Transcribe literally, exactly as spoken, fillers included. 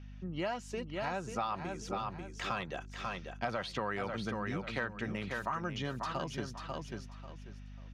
Yes, it yes, has it zombies, has zombies, kinda, kinda. As our story As opens, our story a new opens, character new named character Farmer Jim, Farmer tells, Jim his, tells his tells his